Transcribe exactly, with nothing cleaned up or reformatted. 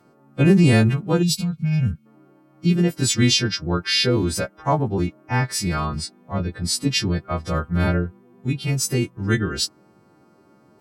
But in the end, what is dark matter? Even if this research work shows that probably axions are the constituent of dark matter, we can't state rigorously